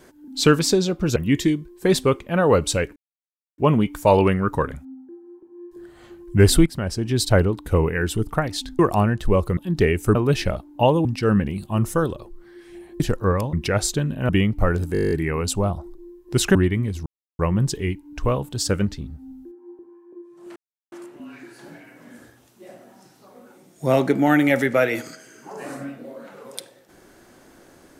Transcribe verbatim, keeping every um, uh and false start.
Services are presented on YouTube, Facebook, and our website, one week following recording. This week's message is titled Co-Heirs with Christ. We're honored to welcome and Dave for Alicia, all the way in Germany on furlough. To Earl and Justin and being part of the video as well. The script reading is Romans eight, twelve to seventeen. Well, good morning, everybody.